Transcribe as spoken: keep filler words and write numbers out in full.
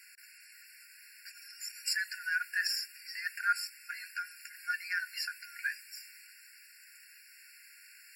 Centro de Artes y Letras, María Luisa Torres.